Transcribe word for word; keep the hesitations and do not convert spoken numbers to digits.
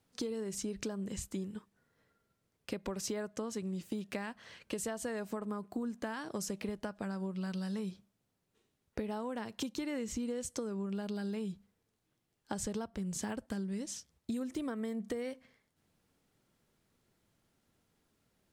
quiere decir clandestino, que por cierto significa que se hace de forma oculta o secreta para burlar la ley. Pero ahora, ¿qué quiere decir esto de burlar la ley? ¿Hacerla pensar, tal vez? Y últimamente